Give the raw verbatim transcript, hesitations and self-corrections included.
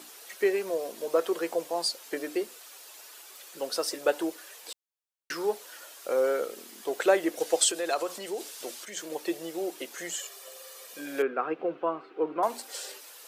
récupérer mon, mon bateau de récompense P V P. Donc ça c'est le bateau qui jour. Euh, donc là il est proportionnel à votre niveau. Donc plus vous montez de niveau et plus le, la récompense augmente.